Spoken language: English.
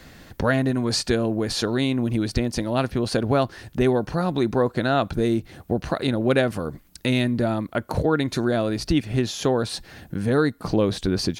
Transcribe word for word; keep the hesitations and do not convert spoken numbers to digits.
Brandon was still with Serene when he was dancing. A lot of people said, well, they were probably broken up. They were, pro- you know, whatever. And um, according to Reality Steve, his source very close to the situation,